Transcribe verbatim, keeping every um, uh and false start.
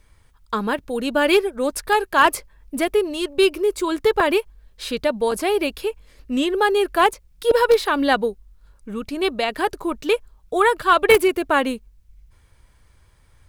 আমার পরিবারের রোজকার কাজ যাতে নির্বিঘ্নে চলতে পারে সেটা বজায় রেখে নির্মাণের কাজ কীভাবে সামলাবো? রুটিনে ব্যাঘাত ঘটলে ওরা ঘাবড়ে যেতে পারে।